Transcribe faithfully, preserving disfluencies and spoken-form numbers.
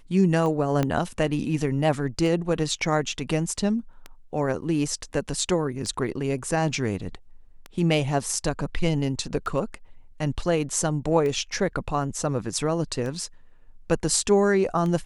You know well enough that he either never did what is charged against him, or at least that the story is greatly exaggerated. He may have stuck a pin into the cook and played some boyish trick upon some of his relatives, but the story on the